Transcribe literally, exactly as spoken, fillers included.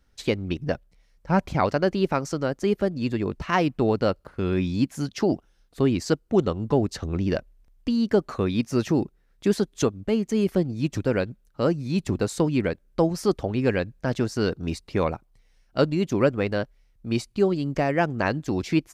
签名的。他挑战的地方是呢，这份遗嘱有太多的可疑之处，所以是不能够成立的。第一个可疑之处就是准备这一份遗嘱的人和遗嘱的受益人都是同一个人，那就是 Miss Teo 了。而女主认为呢，Miss Teo 应该让男主去